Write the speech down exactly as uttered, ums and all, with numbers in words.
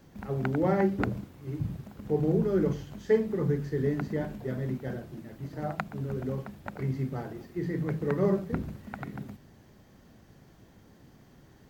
a Uruguay como uno de los centros de excelencia de América Latina, quizá uno de los principales. Ese es nuestro norte.